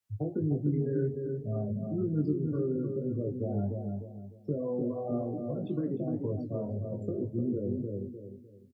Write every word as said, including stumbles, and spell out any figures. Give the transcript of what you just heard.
ultimately there's uh, numerous different things like that. So, uh, why don't you break it down for us, Carl? I'll start with you.